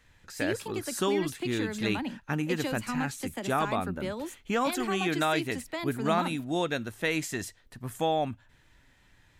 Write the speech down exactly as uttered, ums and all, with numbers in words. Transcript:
successful, so sold hugely, and he did a fantastic job on them. He also reunited with Ronnie Wood and the Faces to perform